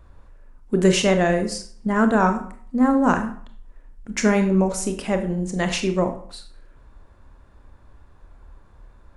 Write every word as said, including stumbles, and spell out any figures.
with the shadows, now dark, now light, betraying the mossy caverns and ashy rocks.